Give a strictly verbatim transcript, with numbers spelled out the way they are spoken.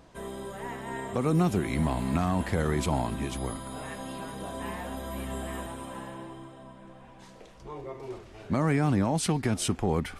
But another imam now carries on his work. Mariani also gets support